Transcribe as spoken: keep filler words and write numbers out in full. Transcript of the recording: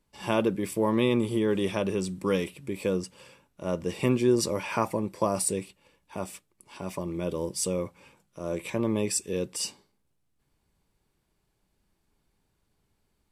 had it before me, and he already had his break because uh, the hinges are half on plastic, half half on metal, so uh, it kind of makes it